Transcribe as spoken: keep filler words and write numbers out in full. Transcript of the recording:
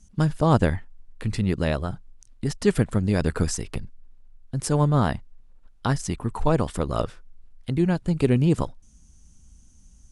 My father, continued Layla, is different from the other Kosekin, and so am I. I seek requital for love, and do not think it an evil.